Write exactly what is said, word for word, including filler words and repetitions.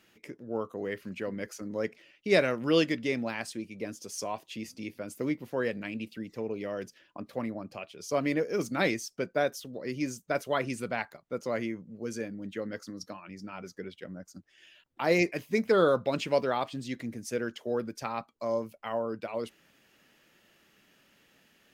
work away from Joe Mixon. Like, he had a really good game last week against a soft Chiefs defense. The week before, he had ninety-three total yards on twenty-one touches. So, I mean, it, it was nice, but that's why he's, that's why he's the backup. That's why he was in when Joe Mixon was gone. He's not as good as Joe Mixon. I, I think there are a bunch of other options you can consider toward the top of our dollars